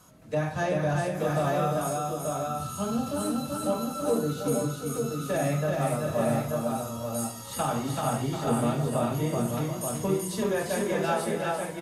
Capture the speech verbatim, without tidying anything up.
দেখায় ব্যস্ততা সারি সারি